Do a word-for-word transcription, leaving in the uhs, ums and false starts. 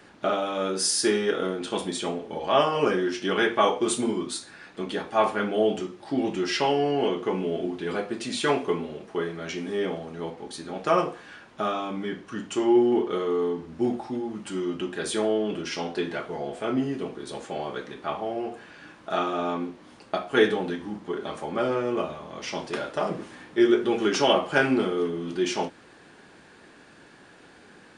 Euh, c'est une transmission orale et je dirais par osmose. Donc il n'y a pas vraiment de cours de chant euh, comme on, ou des répétitions comme on pourrait imaginer en Europe occidentale, euh, mais plutôt euh, beaucoup d'occasions de, de chanter d'abord en famille, donc les enfants avec les parents, euh, après dans des groupes informels, à chanter à table, et donc les gens apprennent euh, des chants.